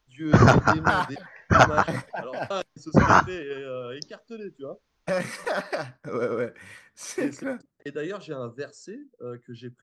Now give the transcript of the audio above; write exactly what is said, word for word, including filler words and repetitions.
Dieu, des démons, des... Alors là, ils se sont fait euh, écarteler, tu vois. Ouais, ouais. C'est et, et d'ailleurs, j'ai un verset euh, que j'ai pris